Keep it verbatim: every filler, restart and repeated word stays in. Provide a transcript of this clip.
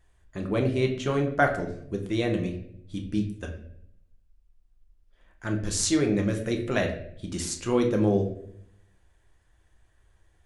and when he had joined battle with the enemy, he beat them. And pursuing them as they fled, he destroyed them all.